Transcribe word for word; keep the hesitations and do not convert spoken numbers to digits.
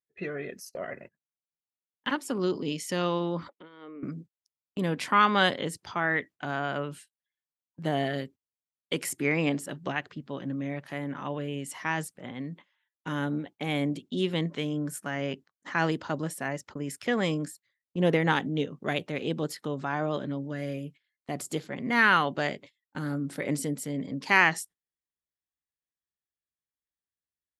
period started? Absolutely. So, um, you know, trauma is part of the experience of Black people in America and always has been. Um, and even things like highly publicized police killings, you know, they're not new, right? They're able to go viral in a way that's different now. But um, for instance, in, in Cass,